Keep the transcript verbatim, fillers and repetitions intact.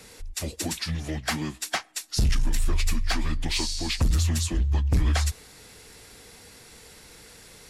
Pourquoi tu nous vends du rêve? Si tu veux me faire, je te tuerai. Dans chaque poche, je mets des soins, ils sont pas que du Rex.